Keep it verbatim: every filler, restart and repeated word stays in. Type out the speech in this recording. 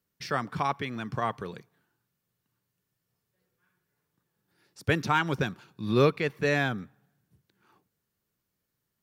Make sure I'm copying them properly. Spend time with them. Look at them.